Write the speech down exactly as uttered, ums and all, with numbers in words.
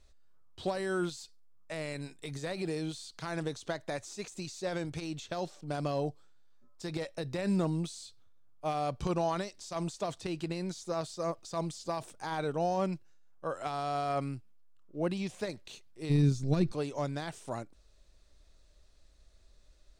players and executives kind of expect that sixty-seven page health memo to get addendums uh, put on it. Some stuff taken in, stuff, some stuff added on. Or um, what do you think is likely on that front?